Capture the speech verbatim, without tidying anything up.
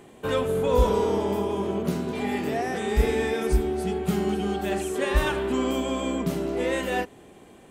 Eu for, Ele é Deus. Se tudo der certo, Ele é